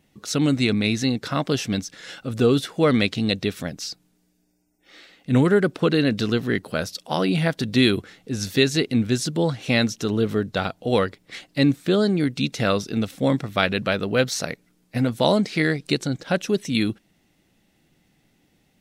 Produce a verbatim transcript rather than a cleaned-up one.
some of the amazing accomplishments of those who are making a difference. In order to put in a delivery request, all you have to do is visit invisible hands delivered dot org and fill in your details in the form provided by the website, and a volunteer gets in touch with you.